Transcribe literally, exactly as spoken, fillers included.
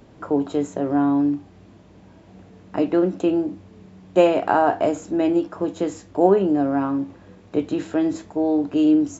coaches around. I don't think there are as many coaches going around the different school games